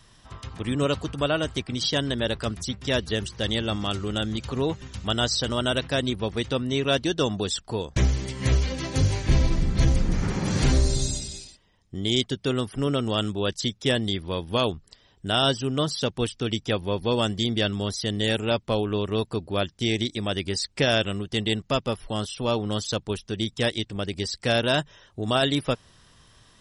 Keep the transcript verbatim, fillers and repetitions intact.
Bruno Rakotbalala technicien miaraka amintsika James Daniel manoloana micro manasitra anao anaraka ny vaovao eto amin'ny radio Don Bosco. Ny tontolon'ny finoana no hanomboantsika ny vaovao. Nahazo annonce apostolika vaovao andimby any Monseigneur Paulo Rocco Gualtieri i Madagascar no tendren'ny Papa François annonce apostolika eto Madagascar omaly fa